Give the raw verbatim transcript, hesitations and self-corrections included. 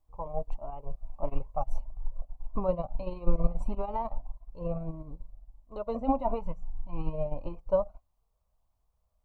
con mucho, Dani, con el espacio. Bueno, eh, Silvana, eh, lo pensé muchas veces, eh, esto,